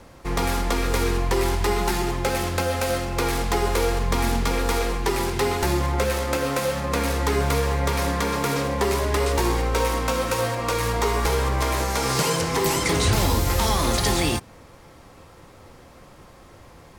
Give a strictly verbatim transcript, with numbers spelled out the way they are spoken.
Control, Alt, Delete.